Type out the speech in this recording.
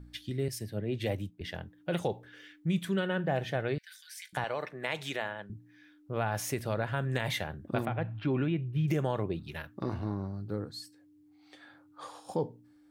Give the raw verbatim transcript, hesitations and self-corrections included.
تشکیل ستاره جدید بشن. ولی خب میتونن هم در شرایط خاصی قرار نگیرن و ستاره هم نشن و فقط جلوی دید ما رو بگیرن. آها درست. خب